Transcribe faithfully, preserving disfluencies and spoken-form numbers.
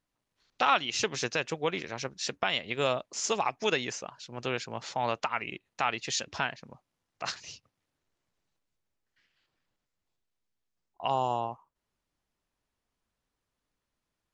大理是不是在中国历史上是是扮演一个司法部的意思啊？什么都是什么放到大理大理去审判什么大理。哦